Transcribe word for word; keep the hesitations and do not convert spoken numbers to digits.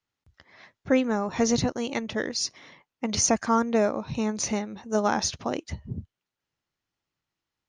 Primo hesitantly enters, and Secondo hands him the last plate.